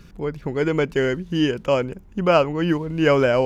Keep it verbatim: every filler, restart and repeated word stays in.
ปกติผมก็จะมาเจอพี่ตอนเนี้ยที่บ้านผมก็อยู่คนเดียวแล้ว